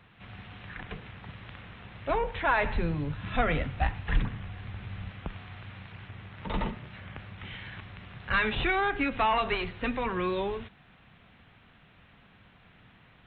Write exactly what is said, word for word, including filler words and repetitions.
Don't try to hurry it back. I'm sure if you follow these simple rules,